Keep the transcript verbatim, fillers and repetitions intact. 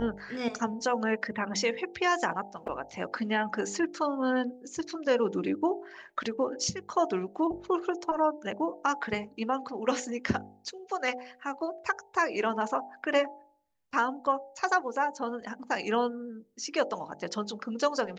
네. 감정을 그 당시에 회피하지 않았던 것 같아요. 그냥 그 슬픔은 슬픔대로 누리고 그리고 실컷 울고 훌훌 털어내고 아 그래 이만큼 울었으니까 충분해 하고 탁탁 일어나서 그래 다음 거 찾아보자. 저는 항상 이런 식이었던 것 같아요. 전 좀 긍정적인